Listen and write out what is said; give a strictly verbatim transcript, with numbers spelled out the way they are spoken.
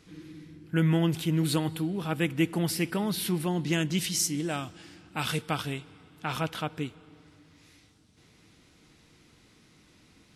le monde qui nous entoure, avec des conséquences souvent bien difficiles à, à réparer, à rattraper.